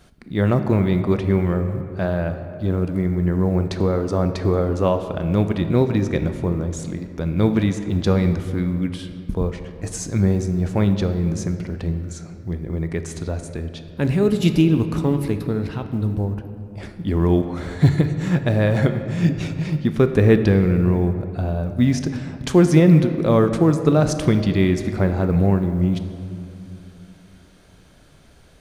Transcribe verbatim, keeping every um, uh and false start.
you're not going to be in good humour, uh, you know what I mean, when you're rowing two hours on, two hours off, and nobody, nobody's getting a full night's sleep, and nobody's enjoying the food, but it's amazing. You find joy in the simpler things when, when it gets to that stage. And how did you deal with conflict when it happened on board? You row. um, you put the head down and row. Uh, we used to, towards the end, or towards the last twenty days, we kind of had a morning meet.